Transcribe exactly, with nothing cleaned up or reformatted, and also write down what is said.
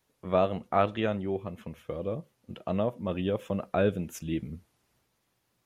Waren Adrian Johann von Voerder und Anna Maria von Alvensleben.